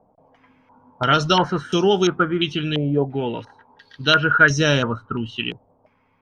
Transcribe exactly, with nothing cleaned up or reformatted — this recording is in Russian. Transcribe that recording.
Раздался суровый и повелительный ее голос: даже хозяева струсили.